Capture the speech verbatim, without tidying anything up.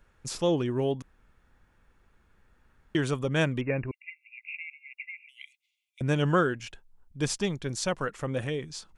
slowly rolled. The ears of the men began to and then emerged, distinct and separate from the haze.